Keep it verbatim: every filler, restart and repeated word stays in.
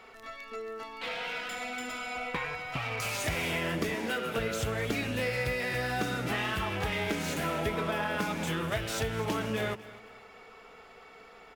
Stand in the place where you live. Now face no. Think about direction, wonder.